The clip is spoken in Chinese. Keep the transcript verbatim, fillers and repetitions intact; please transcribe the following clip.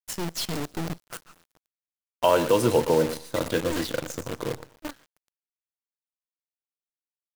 吃钱多。哦，也都是火锅问题，我觉得都是喜欢吃火锅。